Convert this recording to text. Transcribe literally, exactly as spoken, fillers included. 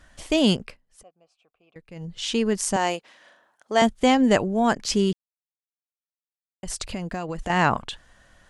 think, said Mister Peterkin, she would say, let them that want tea can go without.